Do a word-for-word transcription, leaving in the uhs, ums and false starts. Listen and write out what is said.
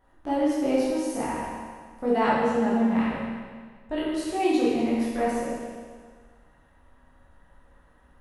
That his face was sad, for that was another matter, but it was strangely inexpressive.